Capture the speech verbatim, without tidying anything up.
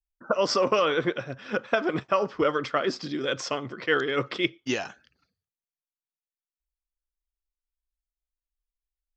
Also, uh, heaven help whoever tries to do that song for karaoke. Yeah.